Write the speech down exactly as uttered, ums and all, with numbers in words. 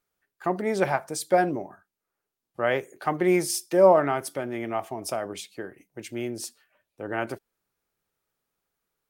Companies will have to spend more, right? Companies still are not spending enough on cybersecurity, which means they're going to have to